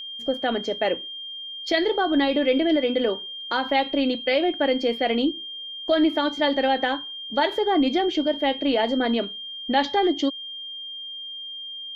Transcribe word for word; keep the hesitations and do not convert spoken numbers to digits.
తీసుకొస్తామని చెప్పారు. చంద్రబాబు నాయుడు రెండు వేల రెండులో ఆ ఫ్యాక్టరీని ప్రైవేట్ పరం చేశారని, కొన్ని సంవత్సరాల తర్వాత వరుసగా నిజాం షుగర్ ఫ్యాక్టరీ యాజమాన్యం నష్టాలు చూ